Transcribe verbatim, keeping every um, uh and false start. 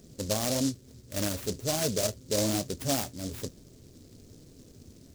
the bottom, and a supply duct going out the top. Now, the